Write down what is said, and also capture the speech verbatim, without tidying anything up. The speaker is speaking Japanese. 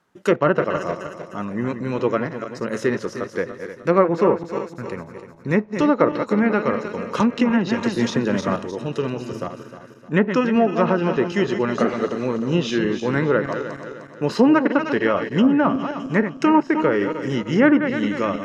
一回バレたからさ、あの身元がね、その エスエヌエス を使って、だからこそ、なんていうの、ネットだから匿名だからとかも関係ないじゃん、突入してんじゃないかなって本当に思ってさ、ネットが始まってきゅうじゅうごねんから考えてもうにじゅうごねんぐらいか。もうそんだけ経ってりゃ、みんなネットの世界にリアリティが